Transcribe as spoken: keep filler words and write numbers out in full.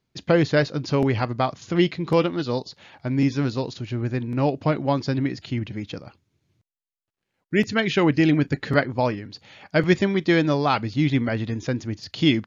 this process until we have about three concordant results, and these are results which are within zero point one centimeters cubed of each other. We need to make sure we're dealing with the correct volumes. Everything we do in the lab is usually measured in centimeters cubed,